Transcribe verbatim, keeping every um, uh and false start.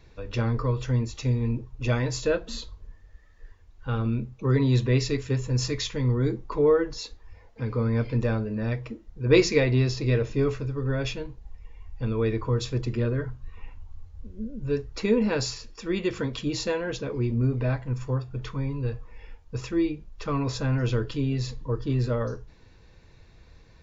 John Coltrane's tune Giant Steps. Um, we're going to use basic fifth and sixth string root chords uh, going up and down the neck. The basic idea is to get a feel for the progression and the way the chords fit together. The tune has three different key centers that we move back and forth between. The, the three tonal centers are keys, or keys are